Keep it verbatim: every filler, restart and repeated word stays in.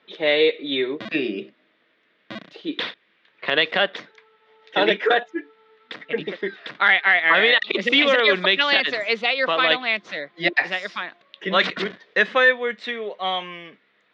K U C. T. Can I cut? Can I cut? Alright, alright, alright. I mean, I can see where it would make sense. Answer? Is that your final like, answer? Yes. Is that your final? Like, if I were to, um...